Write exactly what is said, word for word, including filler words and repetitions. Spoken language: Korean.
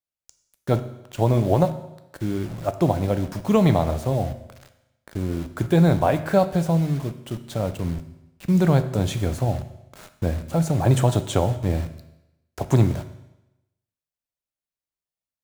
그러니까 저는 워낙 그 낯도 많이 가리고 부끄러움이 많아서 그 그때는 마이크 앞에 서는 것조차 좀 힘들어했던 시기여서 네, 사회성 많이 좋아졌죠. 예, 덕분입니다.